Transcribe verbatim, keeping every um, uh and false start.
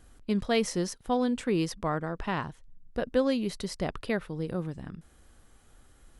In places, fallen trees barred our path, but Billy used to step carefully over them.